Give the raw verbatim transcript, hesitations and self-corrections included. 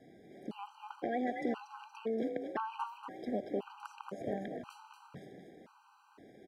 Now I have to to make this uh,